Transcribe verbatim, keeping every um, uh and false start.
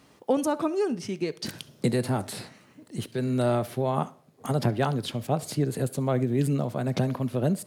unserer Community gibt. In der Tat. Ich bin äh, vor anderthalb Jahren jetzt schon fast hier das erste Mal gewesen auf einer kleinen Konferenz